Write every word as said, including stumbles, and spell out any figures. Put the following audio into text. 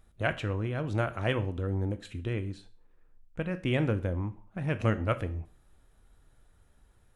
Naturally, I was not idle during the next few days, but at the end of them I had learnt nothing.